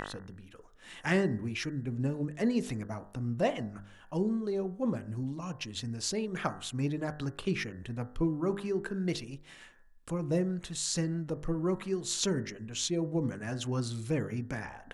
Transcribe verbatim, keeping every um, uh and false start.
said the beetle. "And we shouldn't have known anything about them then. Only a woman who lodges in the same house made an application to the parochial committee for them to send the parochial surgeon to see a woman as was very bad.